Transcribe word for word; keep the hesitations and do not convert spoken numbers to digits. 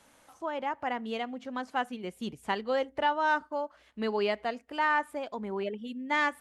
Fuera, para mí era mucho más fácil decir, salgo del trabajo, me voy a tal clase o me voy al gimnasio.